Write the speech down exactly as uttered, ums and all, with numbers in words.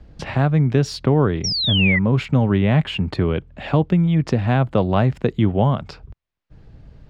having this story and the emotional reaction to it helping you to have the life that you want.